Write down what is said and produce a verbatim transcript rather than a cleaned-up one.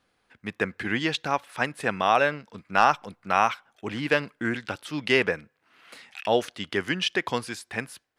Mit dem Pürierstab fein zermahlen und nach und nach Olivenöl dazugeben. Auf die gewünschte Konsistenz